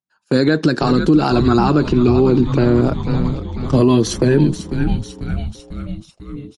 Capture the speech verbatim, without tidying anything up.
فهي جات لك على طول على ملعبك اللي هو انت خلاص فاهم.